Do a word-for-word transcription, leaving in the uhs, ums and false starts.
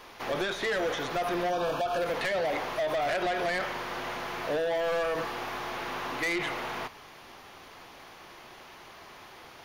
Well, this here, which is nothing more than a bucket of a tail light, of a headlight lamp, or gauge